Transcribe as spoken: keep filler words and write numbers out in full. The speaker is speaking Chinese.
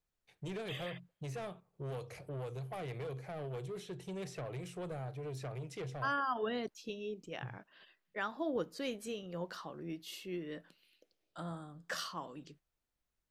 你了解他，你像我看我的话也没有看，我就是听那个小林说的啊，就是小林介绍。啊，我也听一点儿。然后我最近有考虑去，嗯，考一